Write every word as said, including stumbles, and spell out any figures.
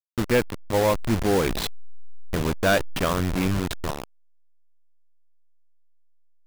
forget to pull up your voice. And with that, John Dean was gone.